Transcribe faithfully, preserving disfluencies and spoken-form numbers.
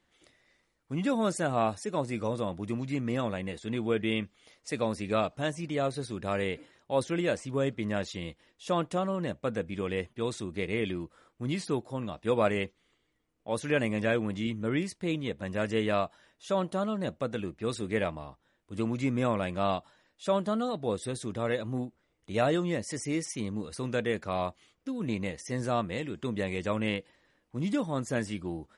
ဝန်ကြီးချုပ်ဟွန်ဆန်ဟာစစ်ကောင်စီခေါင်းဆောင်ဗိုလ်ချုပ်မှူးကြီးမင်းအောင်လှိုင်နဲ့ဆွေးနွေးပွဲအတွင်းစစ်ကောင်စီကဖမ်းဆီးတရားစွဲဆိုထားတဲ့ဩစတြေးလျစီးပွားရေးပညာရှင် Sean Turnell နဲ့ပတ်သက်ပြီးတော့လည်းပြောဆိုခဲ့တယ်လို့ဝန်ကြီး Sokhonn ကပြောပါတယ်။ဩစတြေးလျနိုင်ငံခြားရေးဝန်ကြီး Marise Payne ရဲ့ပန်ကြားချက်အရ Sean Turnell နဲ့ပတ်သက်လို့ပြောဆိုခဲ့တာမှာဗိုလ်ချုပ်မှူးကြီးမင်းအောင်လှိုင်က Sean Turnell အပေါ်ဆွဲဆိုထားတဲ့အမှုတရားရုံးရဲ့စစ်ဆေးစီရင်မှုအဆုံးသတ်တဲ့အခါသူ့အနေနဲ့စဉ်းစားမယ်လို့တုံ့ပြန်ခဲ့ကြောင်းနဲ့ဝန်ကြီးချုပ်ဟွန်ဆန်စီကို